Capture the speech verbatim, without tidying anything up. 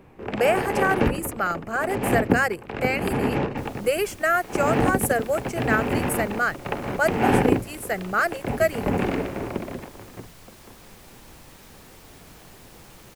બે હજાર વીસમાં ભારત સરકારે તેણીને દેશના ચોથા સર્વોચ્ચ નાગરિક સન્માન પદ્મશ્રીથી સન્માનિત કરી હતી.